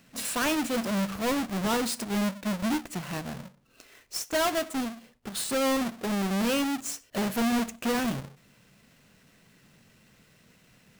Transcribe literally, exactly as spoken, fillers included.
het fijn vindt om een groot luisterend publiek te hebben. Stel dat die persoon onderneemt uh, vanuit klein.